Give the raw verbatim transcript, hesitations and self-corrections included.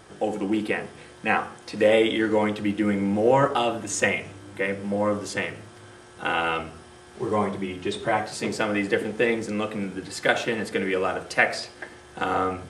over the weekend. Now, today you're going to be doing more of the same, okay? More of the same. Um, we're going to be just practicing some of these different things and looking at the discussion. It's going to be a lot of text. Um,